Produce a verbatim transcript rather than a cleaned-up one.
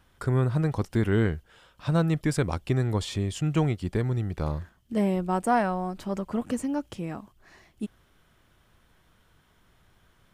그러면 하는 것들을 하나님 뜻에 맡기는 것이 순종이기 때문입니다. 네, 맞아요. 저도 그렇게 생각해요.